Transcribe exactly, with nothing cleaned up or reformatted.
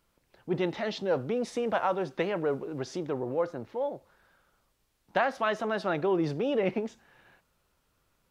With the intention of being seen by others, they have re received the rewards in full. That's why sometimes when I go to these meetings,